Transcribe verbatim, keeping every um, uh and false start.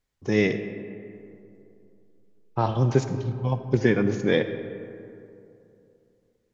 で、あ、本当ですか。ギブアップ勢なんですね。